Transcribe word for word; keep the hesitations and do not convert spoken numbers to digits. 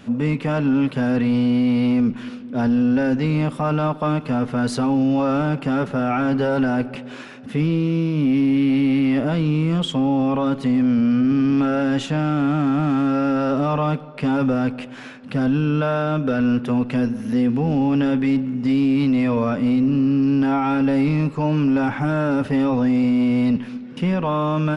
ربك الكريم الذي خلقك فسواك فعدلك في أي صورة ما شاء ركبك كلا بل تكذبون بالدين وإن عليكم لحافظين كراما